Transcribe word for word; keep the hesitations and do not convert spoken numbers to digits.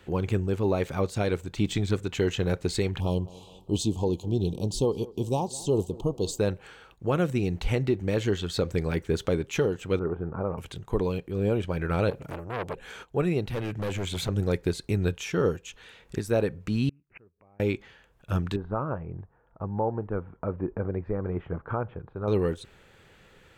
one can live a life outside of the teachings of the church and at the same time receive Holy Communion. And so if, if that's sort of the purpose, then one of the intended measures of something like this by the church, whether it was in, I don't know if it's in Cordileone's mind or not, I, I don't know, but one of the intended measures of something like this in the church is that it be by um, design a moment of of, the, of an examination of conscience. In other words,